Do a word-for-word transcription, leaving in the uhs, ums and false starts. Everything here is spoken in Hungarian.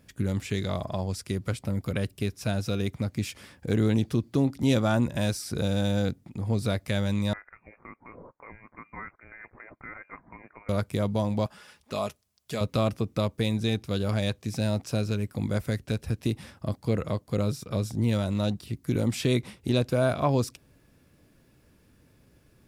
különbség ahhoz képest, amikor egy-két százaléknak is örülni tudtunk. Nyilván ez e, hozzá kell venni a valaki a bankba tartja, tartotta a pénzét, vagy a helyett tizenhat százalékon befektetheti, akkor, akkor az, az nyilván nagy különbség, illetve ahhoz